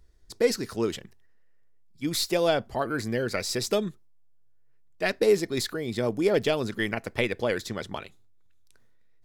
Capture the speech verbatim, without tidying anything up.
It's basically collusion. You still have partners in there as a system? That basically screams, you know, we have a gentleman's agreement not to pay the players too much money.